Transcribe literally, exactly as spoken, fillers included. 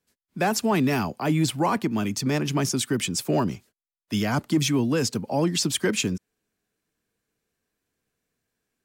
That's why now I use Rocket Money to manage my subscriptions for me. The app gives you a list of all your subscriptions